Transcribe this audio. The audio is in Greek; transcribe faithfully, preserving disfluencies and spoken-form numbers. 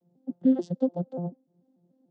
Πλήρωσε το ποτό.